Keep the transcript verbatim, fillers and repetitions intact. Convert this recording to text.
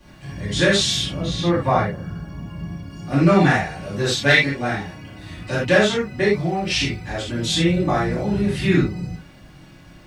exists a survivor, a nomad of this vacant land. The desert bighorn sheep has been seen by only a few.